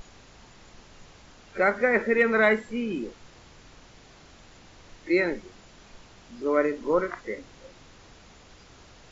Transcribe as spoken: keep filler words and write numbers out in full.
Какая хрен Россия? Пенза, говорит город Пенза.